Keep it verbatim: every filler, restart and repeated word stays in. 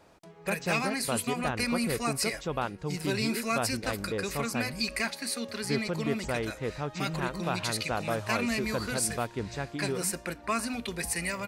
Предаване с основна тема инфлация. Идва ли инфлацията, в какъв размер и как ще се отрази на икономиката? Макроикономически коментар на Емил Хърсев. Как да се предпазим от обесценяване